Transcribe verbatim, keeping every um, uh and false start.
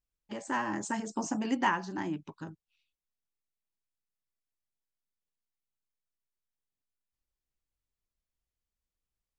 essa, essa responsabilidade na época.